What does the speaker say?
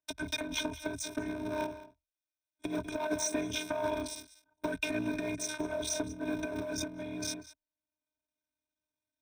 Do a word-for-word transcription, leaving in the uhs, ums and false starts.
Potential fits for your role. The applied stage follows, where candidates who have submitted their resumes